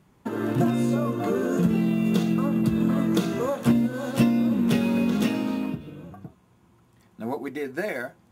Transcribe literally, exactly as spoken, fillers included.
Now what we did there